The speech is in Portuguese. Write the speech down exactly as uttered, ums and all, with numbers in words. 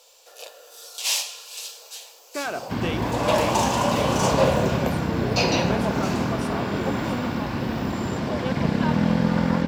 Cara, tem, tem, tem. Tem mais uma casa no passado.